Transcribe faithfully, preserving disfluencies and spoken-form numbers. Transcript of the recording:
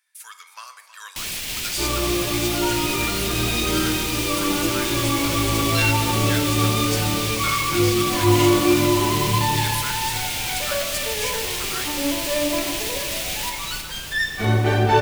For the mom in your life with a